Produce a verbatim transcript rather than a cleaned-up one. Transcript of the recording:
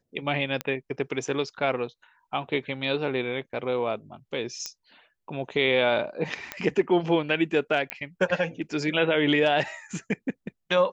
Imagínate que te preste los carros, aunque qué miedo salir en el carro de Batman, pues como que, ah, que te confundan y te ataquen y tú sin las habilidades.